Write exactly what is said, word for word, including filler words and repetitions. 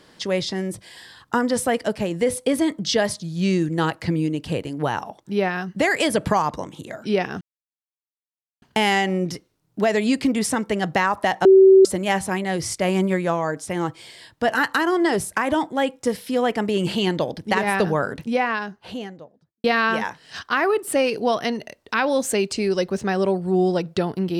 situations, I'm just like, okay, this isn't just you not communicating well. Yeah. There is a problem here. Yeah. And whether you can do something about that person, yes, I know, stay in your yard, stay in, but I, I don't know. I don't like to feel like I'm being handled. That's yeah. the word. Yeah. Handled. Yeah. Yeah. I would say, well, and I will say too, like with my little rule, like don't engage